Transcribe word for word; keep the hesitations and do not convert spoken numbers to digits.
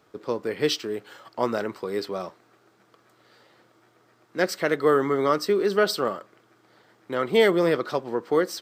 to pull up their history on that employee as well. Next category we're moving on to is restaurant. Now in here we only have a couple reports.